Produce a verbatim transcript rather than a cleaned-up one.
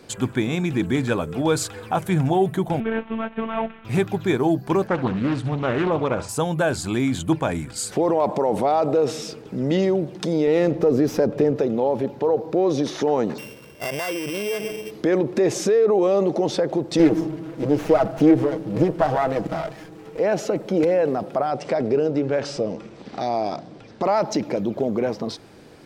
do P M D B de Alagoas afirmou que o Congresso Nacional recuperou o protagonismo na elaboração das leis do país. Foram aprovadas mil quinhentas e setenta e nove proposições, a maioria pelo terceiro ano consecutivo, iniciativa de parlamentares. Essa que é, na prática, a grande inversão. A prática do Congresso Nacional